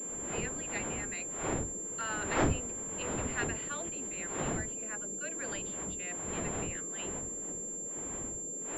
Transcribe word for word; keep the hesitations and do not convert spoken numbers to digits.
family dynamic, uh, I think if you have a healthy family or if you have a good relationship in a family,